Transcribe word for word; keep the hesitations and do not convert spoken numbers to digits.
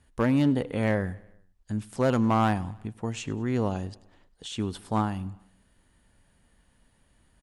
sprang into air, and fled a mile before she realized that she was flying.